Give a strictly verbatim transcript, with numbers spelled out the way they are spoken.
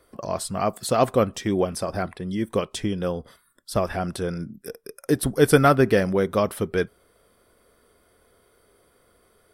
Arsenal. I've, so I've gone two one Southampton. You've got two nil Southampton. It's it's another game where, God forbid,